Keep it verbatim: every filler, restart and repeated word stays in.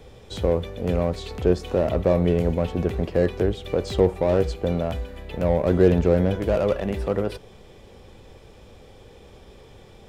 So, you know, it's just uh, about meeting a bunch of different characters, but so far it's been, uh, you know, a great enjoyment. We got any sort of a